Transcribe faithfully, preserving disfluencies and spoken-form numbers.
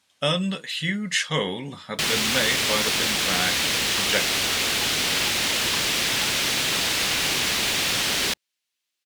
An huge hole had been made by the bin bag projectile.